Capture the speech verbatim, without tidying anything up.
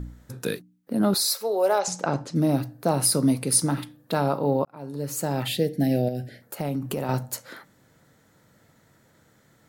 Det är nog svårast att möta så mycket smärta, och alldeles särskilt när jag tänker att